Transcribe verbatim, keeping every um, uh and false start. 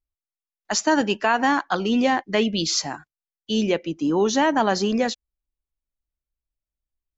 Està dedicada a l'illa d'Eivissa, illa pitiüsa de les Illes Balears.